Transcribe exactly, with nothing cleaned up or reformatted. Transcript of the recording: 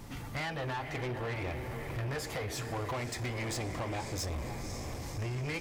and an active ingredient. In this case, we're going to be using promethazine. The unique